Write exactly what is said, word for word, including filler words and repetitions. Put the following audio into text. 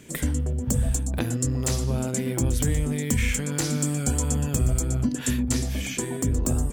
and nobody was really sure if she loved